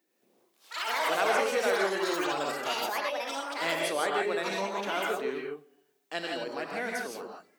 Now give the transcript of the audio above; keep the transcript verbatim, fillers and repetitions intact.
When I was a kid, I really, really wanted a puppy. And so I did what any normal child would do and annoyed my parents for one.